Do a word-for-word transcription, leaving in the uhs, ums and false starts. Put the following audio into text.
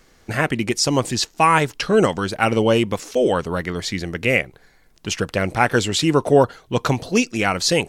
and happy to get some of his five turnovers out of the way before the regular season began. The stripped-down Packers receiver core looked completely out of sync,